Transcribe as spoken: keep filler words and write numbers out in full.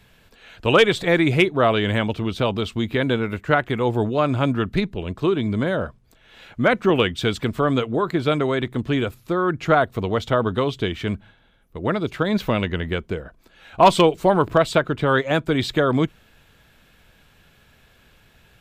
The latest anti-hate rally in Hamilton was held this weekend, and it attracted over one hundred people, including the mayor. Metrolinx has confirmed that work is underway to complete a third track for the West Harbour GO station, but when are the trains finally going to get there? Also, former press secretary Anthony Scaramucci